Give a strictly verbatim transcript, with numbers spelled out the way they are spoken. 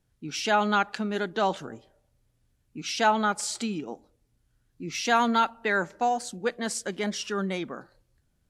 You shall not commit adultery. You shall not steal. You shall not bear false witness against your neighbor.